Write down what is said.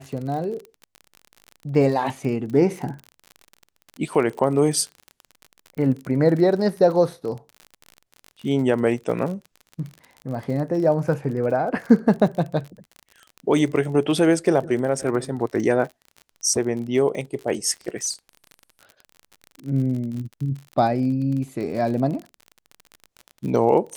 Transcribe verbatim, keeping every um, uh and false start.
Nacional de la Cerveza. Híjole, ¿cuándo es? El primer viernes de agosto. Sí, ya merito, ¿no? Imagínate, ya vamos a celebrar. Oye, por ejemplo, ¿tú sabías que la primera cerveza embotellada se vendió en qué país, crees? Mm, país, eh, ¿Alemania? No,